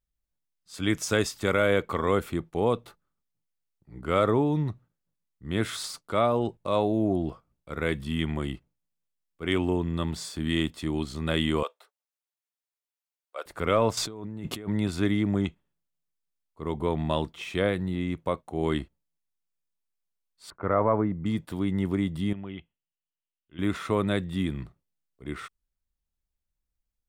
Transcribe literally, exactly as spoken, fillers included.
С лица стирая кровь и пот, Гарун меж скал аул родимый при лунном свете узнает. Подкрался он никем не зримый, кругом молчание и покой. С кровавой битвой невредимый лишь он один пришел.